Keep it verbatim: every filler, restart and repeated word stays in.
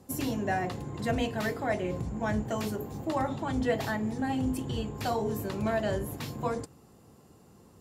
Seeing that Jamaica recorded one thousand four hundred ninety-eight thousand murders for